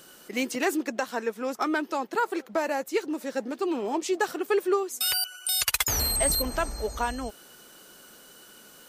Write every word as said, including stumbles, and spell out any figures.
اللي انت لازمك تدخل الفلوس، اما متون طراف الكبارات يخدموا في خدمتهم وماهمش يدخلوا في الفلوس. اسكم طبقوا قانون.